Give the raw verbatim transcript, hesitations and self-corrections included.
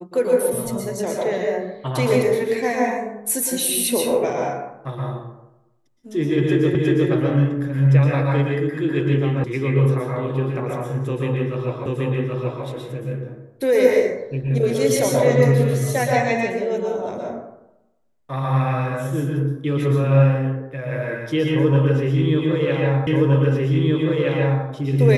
各种风情的小镇，这个就啊是看自己需求了吧。啊，这个这个这个，反正可能加拿大各各各个地方的结构都差不多，就是大城市周边都是好，周边都是好小镇的，对，那有一些小镇就是夏天还挺热闹的。啊，是有什么呃街头的那些音乐会呀，街头的那些音乐会呀，啤酒节